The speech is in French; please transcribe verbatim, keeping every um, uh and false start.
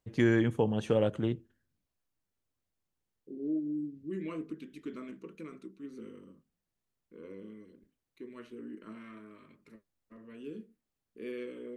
une formation à la clé? Oui, moi, je peux te dire que dans n'importe quelle entreprise euh, euh, que moi j'ai eu à tra- travailler,